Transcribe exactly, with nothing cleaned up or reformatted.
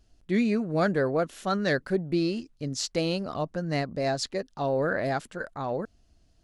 Do you wonder what fun there could be in staying up in that basket hour after hour?